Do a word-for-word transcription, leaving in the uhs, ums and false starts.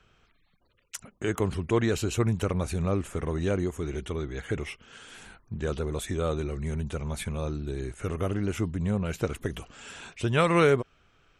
Eh, consultor y asesor internacional ferroviario, fue director de viajeros de alta velocidad de la Unión Internacional de Ferrocarriles. Su opinión a este respecto. Señor... Eh,